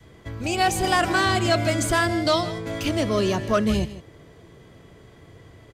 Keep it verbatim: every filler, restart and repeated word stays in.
Miras el armario pensando, ¿qué me voy a poner?